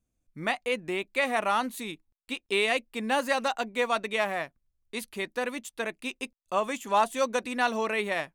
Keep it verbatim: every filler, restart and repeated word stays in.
ਮੈਂ ਇਹ ਦੇਖ ਕੇ ਹੈਰਾਨ ਸੀ ਕਿ ਏ ਆਈ ਕਿੰਨਾ ਜ਼ਿਆਦਾ ਅੱਗੇ ਵਧ ਗਿਆ ਹੈ। ਇਸ ਖੇਤਰ ਵਿੱਚ ਤਰੱਕੀ ਇੱਕ ਅਵਿਸ਼ਵਾਸ਼ਯੋਗ ਗਤੀ ਨਾਲ ਹੋ ਰਹੀ ਹੈ।